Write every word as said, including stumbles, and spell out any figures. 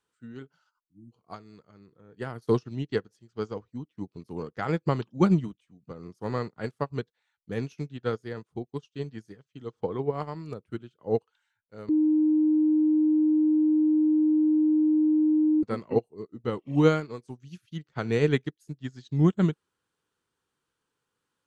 Gefühl auch an an, äh, ja, Social Media beziehungsweise auch YouTube und so. Gar nicht mal mit Uhren-YouTubern, sondern einfach mit Menschen, die da sehr im Fokus stehen, die sehr viele Follower haben, natürlich auch, ähm dann auch, äh, über Uhren und so. Wie viel Kanäle gibt's denn, die sich nur damit